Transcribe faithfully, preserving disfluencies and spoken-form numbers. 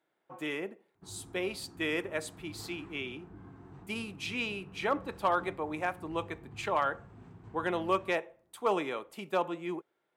did, space did, S P C E. D G jumped the target, but we have to look at the chart. We're going to look at Twilio, T W